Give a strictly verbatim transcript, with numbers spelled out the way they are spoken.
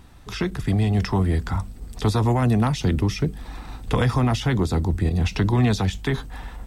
Krzyk w imieniu człowieka, to zawołanie naszej duszy, to echo naszego zagubienia, szczególnie zaś tych,